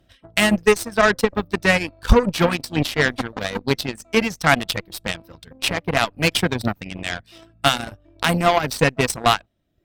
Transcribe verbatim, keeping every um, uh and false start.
And this is our tip of the day, co-jointly shared your way, which is, it is time to check your spam filter. Check it out. Make sure there's nothing in there. Uh, I know I've said this a lot